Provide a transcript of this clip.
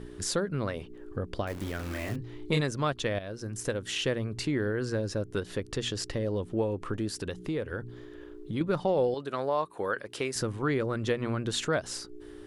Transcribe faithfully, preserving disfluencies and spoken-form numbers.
"Certainly," replied the young man, "inasmuch as, instead of shedding tears as at the fictitious tale of woe produced at a theatre, you behold in a law court a case of real and genuine distress.